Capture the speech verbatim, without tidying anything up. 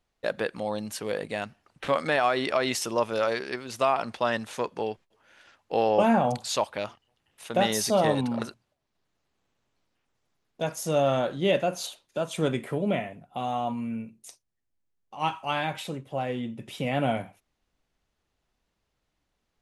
get a bit more into it again. But mate, I I used to love it. I, it was that and playing football or wow. soccer for that's, me as a kid. Um, that's uh yeah, that's that's really cool, man. Um, I I actually played the piano.